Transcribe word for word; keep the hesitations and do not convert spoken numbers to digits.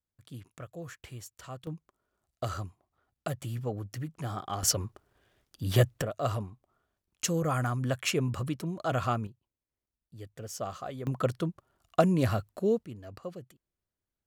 एकाकी प्रकोष्ठे स्थातुम् अहम् अतीव उद्विग्नः आसं, यत्र अहं चोराणां लक्ष्यं भवितुम् अर्हामि, यत्र साहाय्यं कर्तुम् अन्यः कोऽपि न भवति।